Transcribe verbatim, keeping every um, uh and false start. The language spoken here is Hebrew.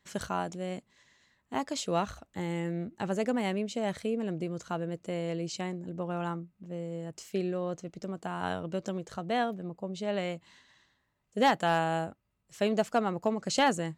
אף אחד, והיה קשוח, אבל זה גם הימים שהכי מלמדים אותך באמת להישען על בורא עולם, והתפילות, ופתאום אתה הרבה יותר מתחבר במקום של, אתה יודע, אתה לפעמים דווקא מהמקום הקשה הזה,